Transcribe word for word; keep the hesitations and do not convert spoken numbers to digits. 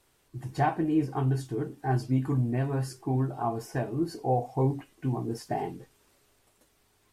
The Japanese understood, as we could never school ourselves or hoped to understand.